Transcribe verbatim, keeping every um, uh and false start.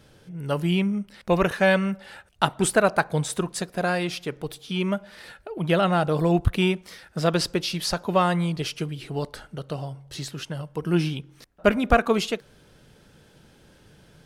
novým povrchem a plus teda ta konstrukce, která je ještě pod tím, udělaná do hloubky, zabezpečí vsakování dešťových vod do toho příslušného podloží. První parkoviště